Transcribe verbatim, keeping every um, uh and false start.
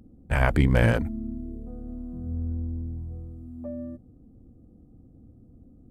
Happy man.